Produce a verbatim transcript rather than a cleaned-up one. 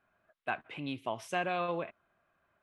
that pingy falsetto